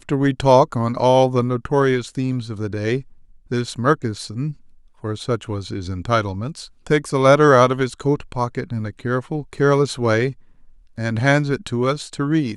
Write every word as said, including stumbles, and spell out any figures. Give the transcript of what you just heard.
After we talk on all the notorious themes of the day, this Murchison, for such was his entitlements, takes a letter out of his coat pocket in a careful, careless way, and hands it to us to read.